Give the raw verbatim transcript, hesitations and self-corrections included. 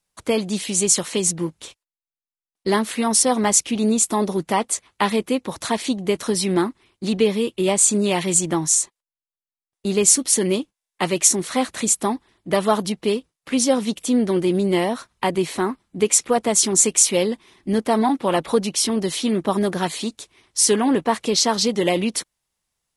Tel diffusé sur Facebook. L'influenceur masculiniste Andrew Tate, arrêté pour trafic d'êtres humains, libéré et assigné à résidence. Il est soupçonné, avec son frère Tristan, d'avoir dupé plusieurs victimes dont des mineurs, à des fins d'exploitation sexuelle, notamment pour la production de films pornographiques, selon le parquet chargé de la lutte